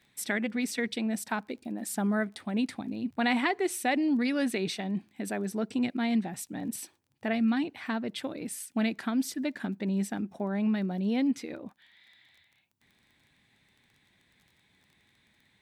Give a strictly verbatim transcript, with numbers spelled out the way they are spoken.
Started researching this topic in the summer of twenty twenty when I had this sudden realization as I was looking at my investments that I might have a choice when it comes to the companies I'm pouring my money into.